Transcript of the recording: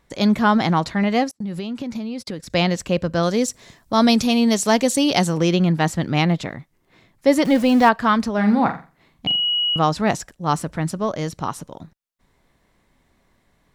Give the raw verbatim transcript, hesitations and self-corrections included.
income, and alternatives, Nuveen continues to expand its capabilities while maintaining its legacy as a leading investment manager. Visit Nuveen dot com to learn more. It involves risk. Loss of principal is possible.